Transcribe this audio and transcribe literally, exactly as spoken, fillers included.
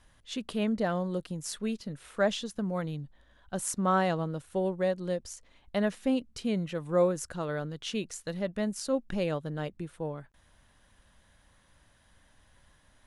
She came down looking sweet and fresh as the morning, a smile on the full red lips, and a faint tinge of rose color on the cheeks that had been so pale the night before.